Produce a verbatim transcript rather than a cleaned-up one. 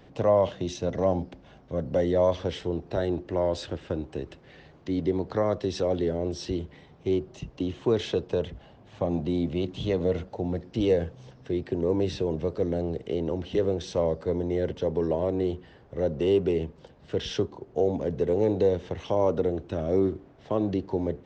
tragiese ramp wat by Jagersfontein plaasgevind het. Die Demokratiese Alliansie het die voorsitter van die wetgewerkomitee vir ekonomiese ontwikkeling en omgewingsake, meneer Jabulani Radebe, versoek om 'n dringende vergadering te hou van die komitee